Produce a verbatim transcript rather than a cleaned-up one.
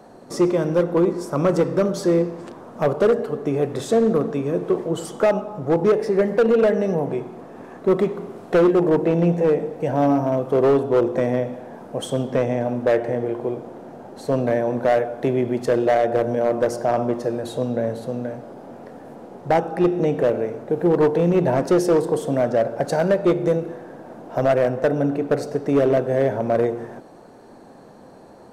किसी के अंदर कोई समझ एकदम से अवतरित होती है, डिसेंड होती है, तो उसका वो भी एक्सीडेंटली लर्निंग होगी, क्योंकि कई लोग रूटीनी थे कि हाँ हाँ तो रोज़ बोलते हैं और सुनते हैं, हम बैठे हैं बिल्कुल सुन रहे हैं, उनका टीवी भी चल रहा है घर में और दस काम भी चल रहे हैं, सुन रहे हैं सुन रहे हैं बात क्लिक नहीं कर रही, क्योंकि वो रूटीनी ढांचे से उसको सुना जा रहा है। अचानक एक दिन हमारे अंतर्मन की परिस्थिति अलग है, हमारे